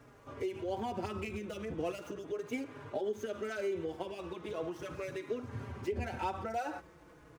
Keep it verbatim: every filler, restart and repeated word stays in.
এই মহাভাগ্যে কিন্তু আমি বলা শুরু করেছি। অবশ্যই আপনারা এই মহাভাগ্যটি অবশ্যই আপনারা দেখুন, যেখানে আপনারা